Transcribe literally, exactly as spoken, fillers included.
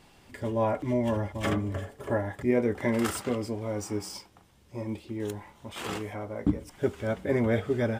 A lot more on the crack. The other kind of disposal has this end here. I'll show you how that gets hooked up. Anyway, we got a